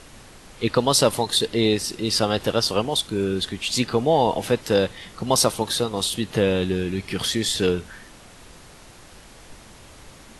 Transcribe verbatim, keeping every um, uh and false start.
Et comment ça fonctionne, et, et ça m'intéresse vraiment ce que ce que tu dis, comment en fait euh, comment ça fonctionne ensuite euh, le, le cursus euh,